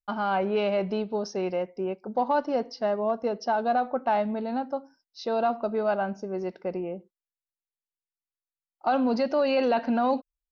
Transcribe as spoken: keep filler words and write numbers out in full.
हाँ ये है, दीपों से ही रहती है। बहुत ही अच्छा है, बहुत ही अच्छा। अगर आपको टाइम मिले ना तो श्योर आप कभी वाराणसी विजिट करिए। और मुझे तो ये लखनऊ